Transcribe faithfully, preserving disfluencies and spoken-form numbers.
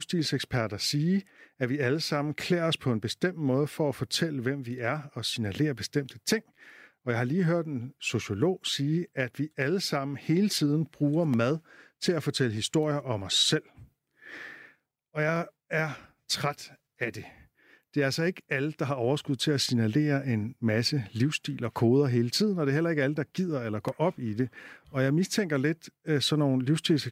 livsstilseksperter sige, at vi alle sammen klæder os på en bestemt måde for at fortælle, hvem vi er og signalere bestemte ting. Og jeg har lige hørt en sociolog sige, at vi alle sammen hele tiden bruger mad til at fortælle historier om os selv. Og jeg er træt af det. Det er altså ikke alle, der har overskud til at signalere en masse livsstil og koder hele tiden, og det er heller ikke alle, der gider eller går op i det. Og jeg mistænker lidt sådan nogle livsstils